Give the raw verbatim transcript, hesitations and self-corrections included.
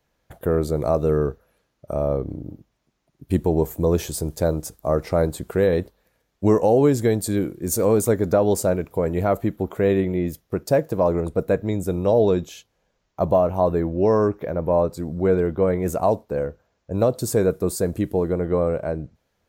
hackers and other um, people with malicious intent are trying to create, we're always going to, it's always like a double-sided coin. You have people creating these protective algorithms, but that means the knowledge about how they work and about where they're going is out there. And not to say that those same people are going to go and